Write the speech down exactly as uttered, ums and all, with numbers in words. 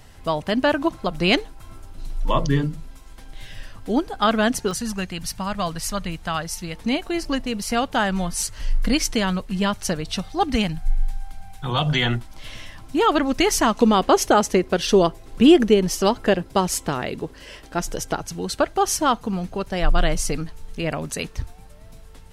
Valtenbergu. Labdien! Labdien! Un ar Ventspils izglītības pārvaldes vadītājas vietnieku izglītības jautājumos Kristiānu Jaceviču. Labdien! Labdien! Jā, varbūt iesākumā pastāstīt par šo piekdienas vakara pastaigu. Kas tas tāds būs par pasākumu un ko tajā varēsim ieraudzīt?